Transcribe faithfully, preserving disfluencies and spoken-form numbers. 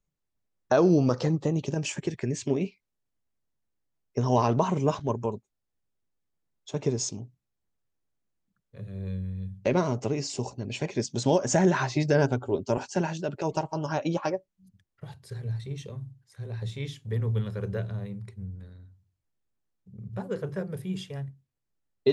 او مكان تاني كده مش فاكر كان اسمه ايه. كان هو على البحر الاحمر برضه، مش فاكر اسمه. آه، تقريبا على طريق السخنه، مش فاكر اسمه، بس هو سهل حشيش ده انا فاكره. انت رحت سهل حشيش ده قبل كده وتعرف عنه حاجة- اي حاجه؟ رحت سهل حشيش. اه سهل حشيش بينه وبين الغردقة يمكن آه، بعد الغردقة مفيش يعني.